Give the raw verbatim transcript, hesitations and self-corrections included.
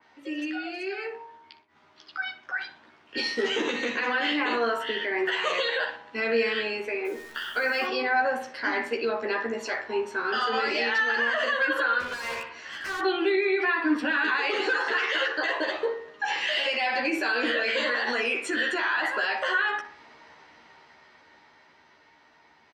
See? I want to have a little speaker inside. That'd be amazing. Or like, you know those cards that you open up and they start playing songs, oh, and then yeah. each one has a different song, like, I believe I can fly. And they'd have to be songs that like relate to the task, like,